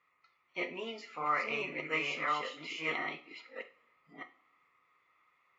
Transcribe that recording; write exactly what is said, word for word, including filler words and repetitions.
it means for a relationship to